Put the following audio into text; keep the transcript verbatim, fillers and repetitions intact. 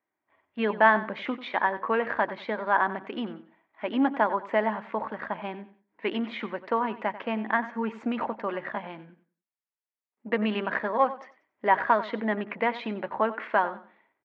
ירבעם פשוט שאל כל אחד אשר ראה מתאים, האם אתה רוצה להפוך לכהן? ואם תשובתו הייתה כן, אז הוא הסמיך אותו לכהן. במילים אחרות, לאחר שבנה מקדשים בכל כפר,